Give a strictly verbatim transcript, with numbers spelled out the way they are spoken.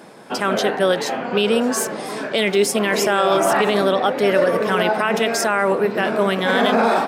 Township village meetings, introducing ourselves, giving a little update of what the county projects are, what we've got going on, and